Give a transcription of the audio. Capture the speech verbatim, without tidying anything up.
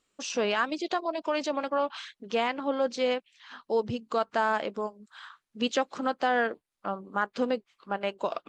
অবশ্যই আমি যেটা মনে করি যে মনে করো জ্ঞান হলো যে অভিজ্ঞতা এবং বিচক্ষণতার আহ, মাধ্যমে মানে গ-